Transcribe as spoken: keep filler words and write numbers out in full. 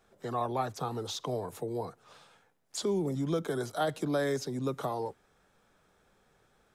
in our lifetime in the scoring, for one. Two, when you look at his accolades and you look how